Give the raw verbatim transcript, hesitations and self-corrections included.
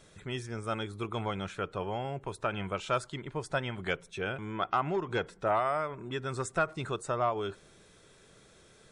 miejsc związanych z drugą wojną światową, powstaniem warszawskim i powstaniem w getcie. A mur getta, jeden z ostatnich ocalałych